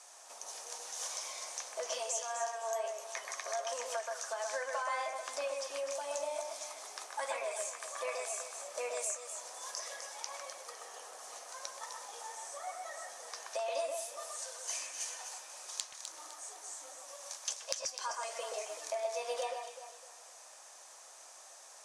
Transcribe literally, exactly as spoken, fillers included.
Okay, so I'm like looking for Cleverbot data to playing it. Oh, there it is. There it is. There it is. There it is. It just popped my finger. Did I did it again?